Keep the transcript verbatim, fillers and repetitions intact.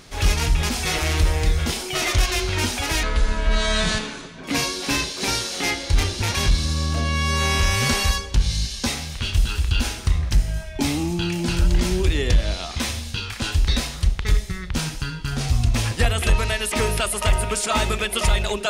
Das ist leicht zu beschreiben, wenn so Scheine unter